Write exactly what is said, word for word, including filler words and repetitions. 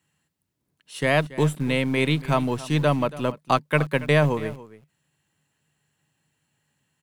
ਸ਼ੈਦ ਉਸ ਨੇ ਮੇਰੀ ਖਾਮੋਸ਼ੀ ਦਾ ਮਤਲਬ ਆਕੜ ਕੱਢਿਆ ਹੋਵੇ.